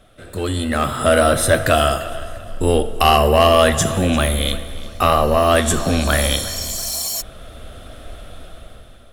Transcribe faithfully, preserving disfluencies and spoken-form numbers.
कोई ना हरा सका, वो आवाज हूँ मैं, आवाज हूँ मैं।